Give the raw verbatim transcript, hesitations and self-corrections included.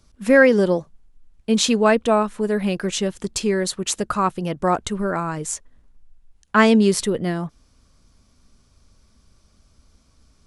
Very little, and she wiped off with her handkerchief the tears which the coughing had brought to her eyes. I am used to it now.